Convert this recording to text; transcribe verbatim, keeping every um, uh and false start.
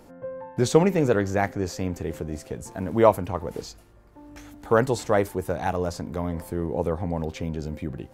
There's so many things that are exactly the same today for these kids, and we often talk about this. Parental strife with an adolescent going through all their hormonal changes in puberty.